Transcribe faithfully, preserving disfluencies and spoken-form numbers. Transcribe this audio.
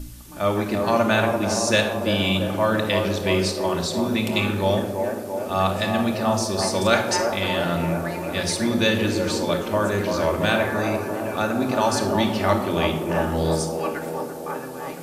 Uh, we can automatically set the hard edges based on a smoothing angle, uh, and then we can also select and yeah, smooth edges or select hard edges automatically. Uh, then we can also recalculate normals